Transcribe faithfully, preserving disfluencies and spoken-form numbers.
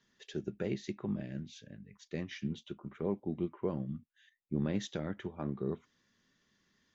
to the basic commands and extensions to control Google Chrome, you may start to hunger